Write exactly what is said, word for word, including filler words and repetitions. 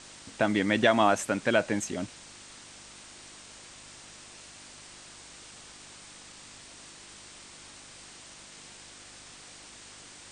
también me llama bastante la atención.